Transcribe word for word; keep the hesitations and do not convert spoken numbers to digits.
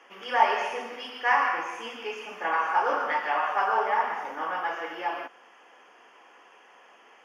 En definitiva, esto implica decir que es un trabajador, una trabajadora, en su enorme mayoría